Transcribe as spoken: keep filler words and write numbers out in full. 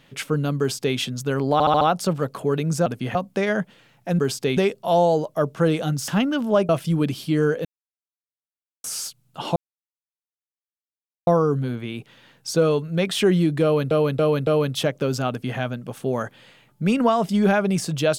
for number stations. There are lots of recordings out if you're out there, and they all are pretty uns- kind of like if you would hear in a horror movie. So make sure you go and go and go and go and check those out if you haven't before. Meanwhile, if you have any suggestions